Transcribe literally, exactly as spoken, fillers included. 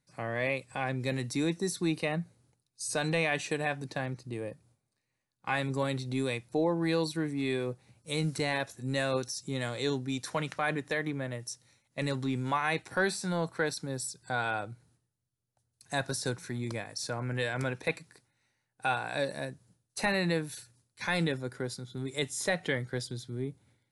All right, I'm going to do it this weekend. Sunday, I should have the time to do it. I'm going to do a four reels review, in-depth notes. You know, it'll be twenty-five to thirty minutes, and it'll be my personal Christmas uh, episode for you guys. So I'm gonna I'm gonna pick uh, a, a tentative kind of a Christmas movie. It's set during Christmas movie.